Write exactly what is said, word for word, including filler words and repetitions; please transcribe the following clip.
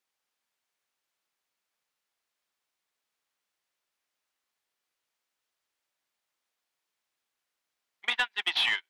Mesdames et messieurs,